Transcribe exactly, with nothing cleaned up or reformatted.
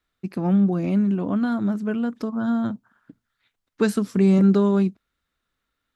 de que va un buen, y luego nada más verla toda, pues sufriendo y